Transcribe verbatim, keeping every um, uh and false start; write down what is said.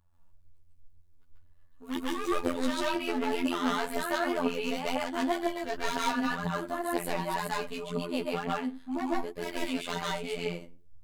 ઊંચાઈની વીણીમાં વિસ્તાર ઘેરી બે અલગ અલગ પ્રકારના ધાતુના સળિયા સાથે જોડીને પણ મુક્ત કરી શકાય છે.